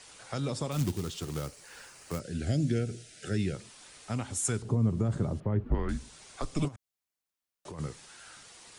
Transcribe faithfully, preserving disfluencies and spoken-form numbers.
هلا صار عنده كل الشغلات، فالهنجر غير. انا حسيت كونر داخل على الفايت هاي حتى لو كونر